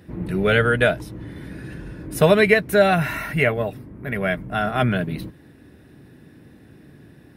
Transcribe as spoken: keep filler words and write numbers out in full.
do whatever it does. So let me get, uh, yeah, well, anyway, uh, I'm going to be...